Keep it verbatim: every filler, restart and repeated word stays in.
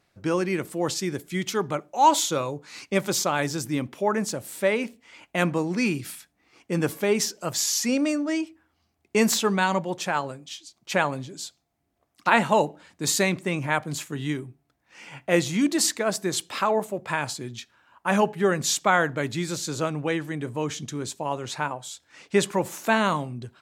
ability to foresee the future, but also emphasizes the importance of faith and belief in the face of seemingly insurmountable challenges. challenges. I hope the same thing happens for you. As you discuss this powerful passage, I hope you're inspired by Jesus' unwavering devotion to his Father's house, his profound